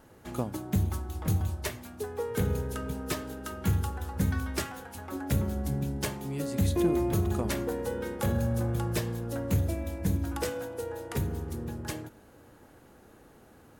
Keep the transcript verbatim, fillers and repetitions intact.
Come. music stu dot com.